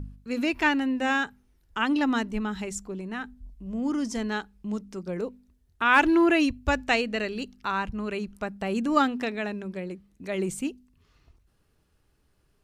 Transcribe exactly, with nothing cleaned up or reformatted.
ವಿವೇಕಾನಂದ ಆಂಗ್ಲ ಮಾಧ್ಯಮ ಹೈಸ್ಕೂಲಿನ ಮೂರು ಜನ ಮುತ್ತುಗಳು ಆರುನೂರ ಇಪ್ಪತ್ತೈದರಲ್ಲಿ ಆರುನೂರ ಇಪ್ಪತ್ತೈದು ಅಂಕಗಳನ್ನು ಗಳಿ ಗಳಿಸಿ